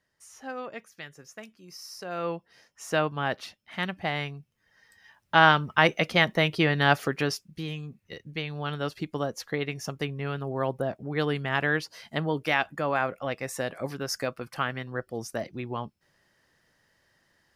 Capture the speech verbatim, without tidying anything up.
So expansive. Thank you so, so much, Hannah Pang. Um, I, I can't thank you enough for just being being one of those people that's creating something new in the world that really matters and will ga- go out, like I said, over the scope of time in ripples that we won't